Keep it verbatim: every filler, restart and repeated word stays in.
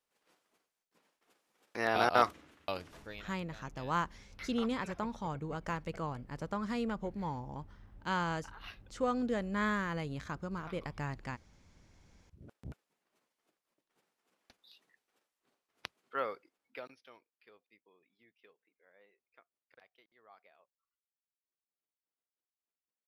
Yeah, I know. ให้นะคะแต่ว่าทีนี้เนี่ยอาจจะต้องขอดูอาการไปก่อนอาจจะต้องให้มาพบหมอช่วงเดือนหน้าอะไรอย่างเงี้ยค่ะเพื่อมาอัปเดตอาการกัน Bro, guns don't kill people. You kill people, right? Come back, get your rock out.